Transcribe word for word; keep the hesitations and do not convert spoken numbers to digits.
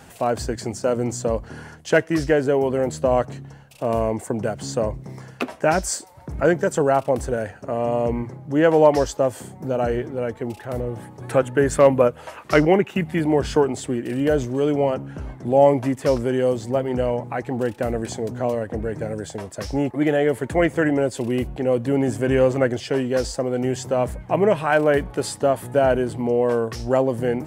five, six, and seven. So check these guys out while they're in stock um, from Depths. So that's, I think that's a wrap on today. Um, we have a lot more stuff that I that I can kind of touch base on, but I want to keep these more short and sweet. If you guys really want long, detailed videos, let me know. I can break down every single color. I can break down every single technique. We can hang out for twenty, thirty minutes a week, you know, doing these videos, and I can show you guys some of the new stuff. I'm going to highlight the stuff that is more relevant